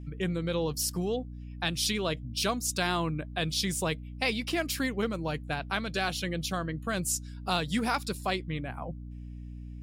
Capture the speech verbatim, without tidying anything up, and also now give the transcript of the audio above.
in the middle of school, and she like jumps down and she's like, hey, you can't treat women like that. I'm a dashing and charming prince. Uh, you have to fight me now.